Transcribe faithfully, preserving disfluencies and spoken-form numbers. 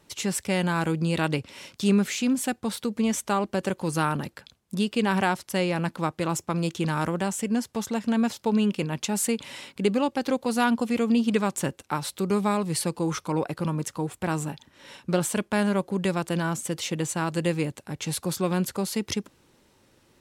České národní rady. Tím vším se postupně stal Petr Kozánek. Díky nahrávce Jana Kvapila z Paměti národa si dnes poslechneme vzpomínky na časy, kdy bylo Petru Kozánkovi rovných dvacet a studoval Vysokou školu ekonomickou v Praze. Byl srpen roku devatenáct set šedesát devět a Československo si při